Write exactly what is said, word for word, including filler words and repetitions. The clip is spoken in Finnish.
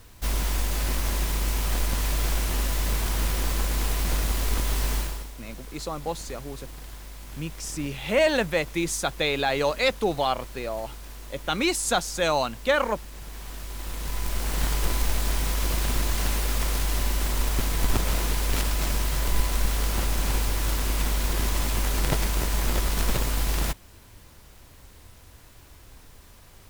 Niin kuin isoin bossia huusi, miksi helvetissä teillä ei oo etuvartioa? Että missä se on? Kerro.